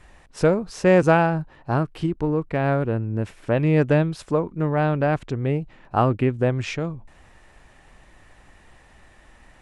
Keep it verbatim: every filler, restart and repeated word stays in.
So, says I, I'll keep a lookout, and if any of them's floating around after me, I'll give them a show.